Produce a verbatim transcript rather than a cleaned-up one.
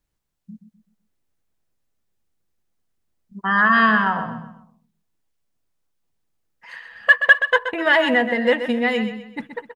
Wow. Imagínate el delfín ahí.